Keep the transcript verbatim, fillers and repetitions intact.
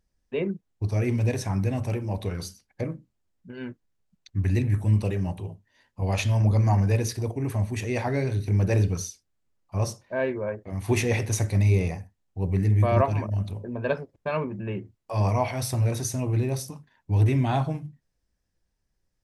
ليه؟ وطريق المدارس عندنا طريق مقطوع يا اسطى. حلو. امم. بالليل بيكون طريق مقطوع. هو عشان هو مجمع مدارس كده كله، فما فيهوش اي حاجه غير المدارس بس. خلاص. ايوه ايوه. ما فيهوش اي حته سكنيه يعني، هو بالليل بيكون فراح طريق م- مقطوع. المدرسه الثانوي بالليل. اه، راحوا يا اسطى مدرسه الثانوي بالليل يا اسطى، واخدين معاهم